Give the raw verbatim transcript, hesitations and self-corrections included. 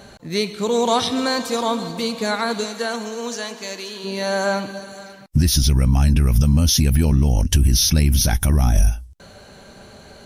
ذكر رحمة ربك عبده زكريا. This is a reminder of the mercy of your Lord to his slave Zechariah.